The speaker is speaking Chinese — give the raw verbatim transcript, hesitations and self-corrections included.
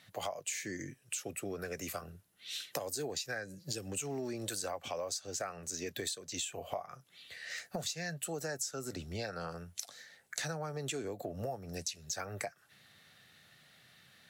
不好去出租的那个地方，导致我现在忍不住录音，就只好跑到车上直接对手机说话。那我现在坐在车子里面呢，看到外面就有一股莫名的紧张感。